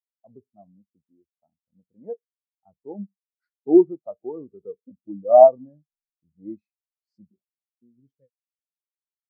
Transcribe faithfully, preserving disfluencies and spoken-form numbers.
об основных идеях Канта. Например, о том, что же такое вот эта популярная вещь в себе.